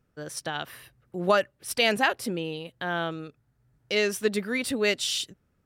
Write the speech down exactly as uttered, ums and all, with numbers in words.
this stuff, what stands out to me um, is the degree to which